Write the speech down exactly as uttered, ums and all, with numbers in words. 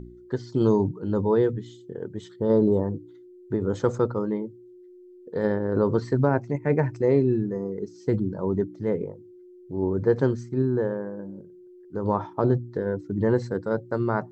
قصة النب- النبوية مش مش خيال يعني، بيبقى شفرة كونية. آه لو بصيت بقى هتلاقي حاجة، هتلاقي ال- السجن أو الابتلاء يعني. وده تمثيل آه لمرحلة آه فقدان السيطرة التامة على